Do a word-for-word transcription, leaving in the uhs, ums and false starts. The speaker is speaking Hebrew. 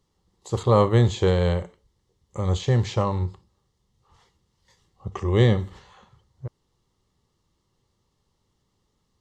צריך להבין שאנשים שם, הכלואים,